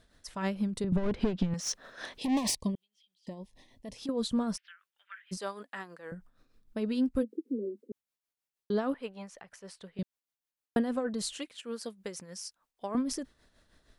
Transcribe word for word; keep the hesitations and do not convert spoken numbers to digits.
satisfy him to avoid Higgins. He must convince himself that he was master over his own anger, by being particular to allow Higgins access to him whenever the strict rules of business or Missus